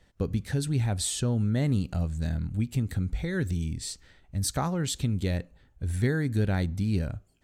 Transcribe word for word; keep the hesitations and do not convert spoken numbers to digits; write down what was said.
But because we have so many of them, we can compare these, and scholars can get a very good idea